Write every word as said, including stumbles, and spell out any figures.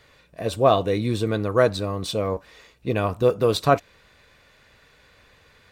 as well. They use him in the red zone. So, you know, th- those touch.